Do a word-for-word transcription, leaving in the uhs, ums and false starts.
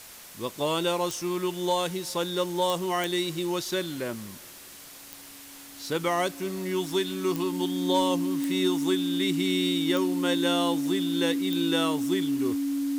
وقال رسول الله صلى الله عليه وسلم: سبعة يظلهم الله في ظله يوم لا ظل إلا ظله